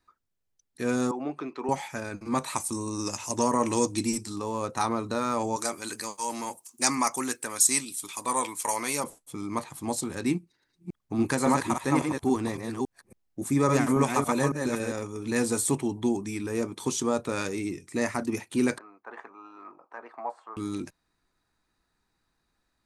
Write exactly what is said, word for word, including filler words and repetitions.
آه، وممكن تروح آه، متحف الحضارة اللي هو الجديد اللي هو اتعمل ده. هو جم- هو جمع كل التماثيل في الحضارة الفرعونية في المتحف المصري القديم، ومن كذا متحف تاني حطوه هناك يعني. هو وفي بقى بيعملوا حفلات آه، اللي هي زي الصوت والضوء دي، اللي هي بتخش بقى ت- إيه، تلاقي حد بيحكي لك عن تاريخ ال- تاريخ مصر